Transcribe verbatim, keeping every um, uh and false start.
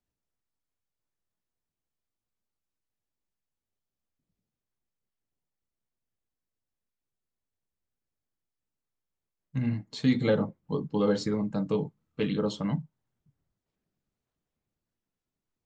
Mm, sí, claro, pu- pudo haber sido un tanto peligroso, ¿no?